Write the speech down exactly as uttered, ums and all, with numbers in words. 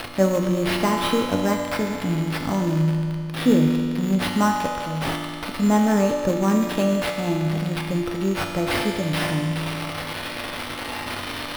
There will be a statue erected in his honor here in this marketplace to commemorate the one famous hand that has been produced by Stevenson.